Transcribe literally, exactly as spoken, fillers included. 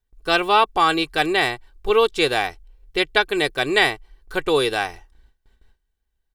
करवा पानी कन्नै भरोचे दा ऐ ते ढक्कनै कन्नै खटोए दा ऐ।